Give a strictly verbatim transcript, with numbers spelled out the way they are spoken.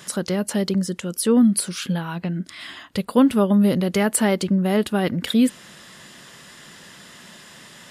unserer derzeitigen Situation zu schlagen. Der Grund, warum wir in der derzeitigen weltweiten Krise